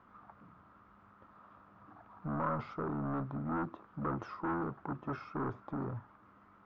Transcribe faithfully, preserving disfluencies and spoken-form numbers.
маша и медведь большое путешествие